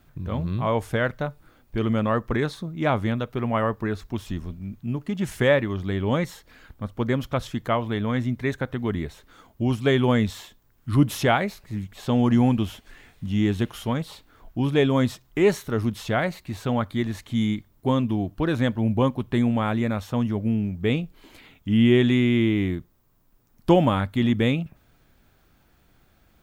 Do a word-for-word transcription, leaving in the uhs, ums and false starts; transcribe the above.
Então, uhum. a oferta pelo menor preço e a venda pelo maior preço possível. No que difere os leilões, nós podemos classificar os leilões em três categorias. Os leilões judiciais, que são oriundos de execuções. Os leilões extrajudiciais, que são aqueles que, quando, por exemplo, um banco tem uma alienação de algum bem e ele toma aquele bem